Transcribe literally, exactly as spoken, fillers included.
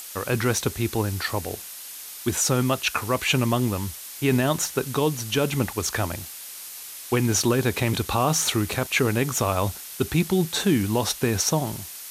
are addressed to people in trouble. With so much corruption among them, he announced that God's judgment was coming. When this later came to pass through capture and exile, the people too lost their song.